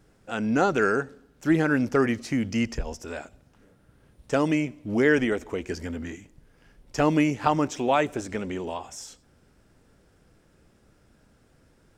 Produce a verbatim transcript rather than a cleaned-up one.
another three hundred thirty-two details to that. Tell me where the earthquake is going to be. Tell me how much life is going to be lost.